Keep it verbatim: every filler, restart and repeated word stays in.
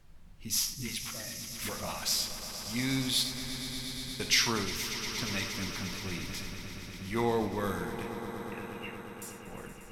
He's, he's praying for us. Use the truth to make them complete. Your word